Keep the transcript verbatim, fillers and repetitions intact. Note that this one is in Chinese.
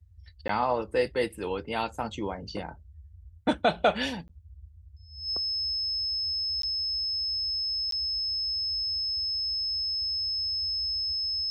想要这一辈子我一定要上去玩一下。